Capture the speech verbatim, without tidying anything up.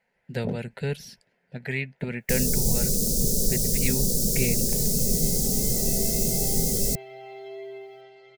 The workers agreed to return to work with few gains.